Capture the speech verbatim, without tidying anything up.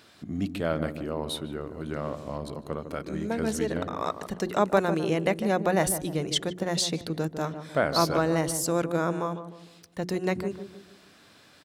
Mi kell neki ahhoz, hogy, a, hogy a, az akaratát véghez meg azért, vigye? A, tehát, hogy abban, ami érdekli, abban lesz igenis kötelességtudata, Persze. abban lesz szorgalma. Tehát, hogy nekünk